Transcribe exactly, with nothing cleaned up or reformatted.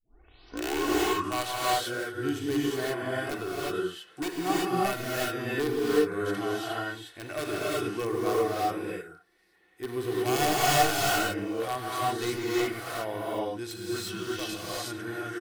Whose meetings and others, written on and others who wrote about it later. It was a wild time in Congress eighty-eight called This Blizzard Country.